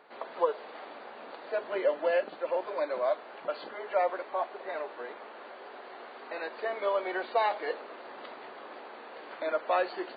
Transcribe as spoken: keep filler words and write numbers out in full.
was simply a wedge to hold the window up, a screwdriver to pop the panel free, and a ten millimeter socket, and a five sixteenths